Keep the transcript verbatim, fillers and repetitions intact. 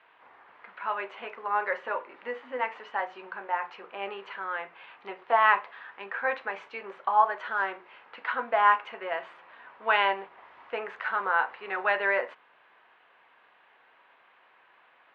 Could probably take longer. So this is an exercise you can come back to any time. And in fact, I encourage my students all the time to come back to this when things come up, you know, whether it's